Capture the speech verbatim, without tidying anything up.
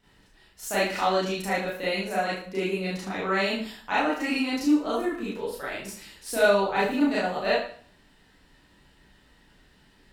psychology type of things. I like digging into my brain. I like digging into other people's brains. So I think I'm going to love it.